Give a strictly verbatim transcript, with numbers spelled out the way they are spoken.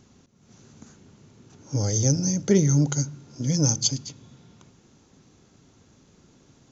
военная приемка двенадцать